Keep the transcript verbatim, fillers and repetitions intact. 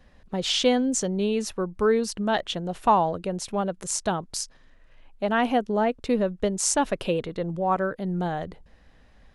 My shins and knees were bruised much in the fall against one of the stumps, and I had like to have been suffocated in water and mud.